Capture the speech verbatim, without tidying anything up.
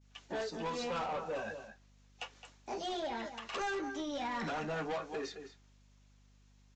What's, what's that up there? A deer. Oh dear. No, no, what this is.